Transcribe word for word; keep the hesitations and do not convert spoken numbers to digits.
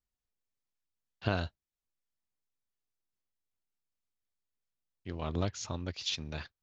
He, yuvarlak sandık içinde.